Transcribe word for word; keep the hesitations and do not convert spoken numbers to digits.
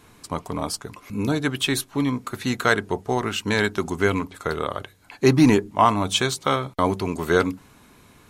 să mă cunoască. Noi de obicei spunem că fiecare popor își merită guvernul pe care îl are. Ei bine, anul acesta a avut un guvern